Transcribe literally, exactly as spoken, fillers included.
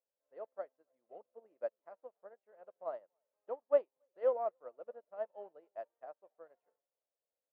Sale prices you won't believe at Castle Furniture and Appliance. Don't wait. Sale on for a limited time only at Castle Furniture.